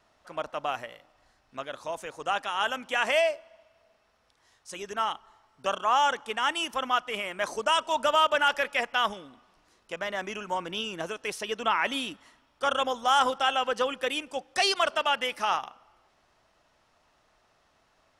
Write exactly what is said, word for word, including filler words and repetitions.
मर्तबा है। मगर खौफ खुदा का आलम क्या है? सैयदना दर्रार किनानी फरमाते हैं, मैं खुदा को गवाह बनाकर कहता हूं कि मैंने अमीरुल मोमिनीन हजरत सैयदना अली कर्रमल्लाहु ताला वजहुल करीम को कई मर्तबा देखा